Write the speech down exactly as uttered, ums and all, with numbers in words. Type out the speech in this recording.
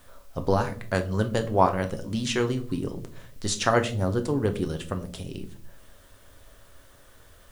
A black and limpid water that leisurely wheeled, discharging a little rivulet from the cave.